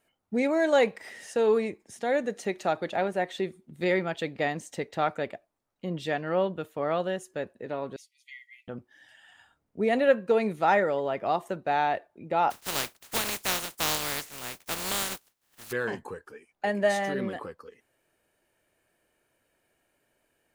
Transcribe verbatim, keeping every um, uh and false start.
We were like, so we started the TikTok, which I was actually very much against TikTok, like in general before all this, but it all just random. We ended up going viral, like off the bat. We got to like twenty thousand followers in like a month. Very quickly. And then extremely quickly.